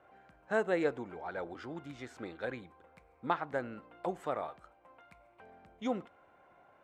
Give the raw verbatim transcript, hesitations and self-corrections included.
هذا يدل على وجود جسم غريب، معدن أو فراغ. يمكن